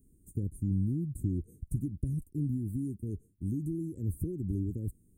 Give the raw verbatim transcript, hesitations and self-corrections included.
steps you need to to get back into your vehicle legally and affordably with our